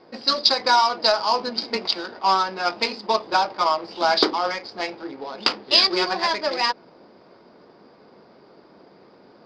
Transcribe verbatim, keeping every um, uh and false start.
Still check out uh, Alden's picture on uh, facebook.com slash rx931. And we, we have will an have the wrap.